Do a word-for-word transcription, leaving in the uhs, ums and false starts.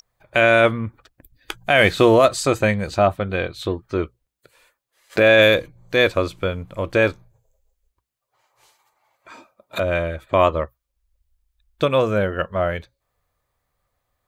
Um. Anyway, so that's the thing that's happened. There. So the dead dead husband or dead uh father. Don't know they got married.